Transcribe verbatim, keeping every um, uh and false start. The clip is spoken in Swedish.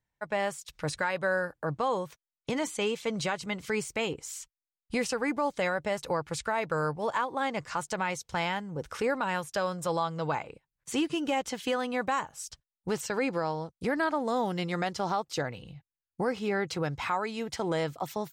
therapist, prescriber, or both in a safe and judgment-free space. Your Cerebral therapist or prescriber will outline a customized plan with clear milestones along the way, so you can get to feeling your best. With Cerebral, you're not alone in your mental health journey. We're here to empower you to live a fulfilled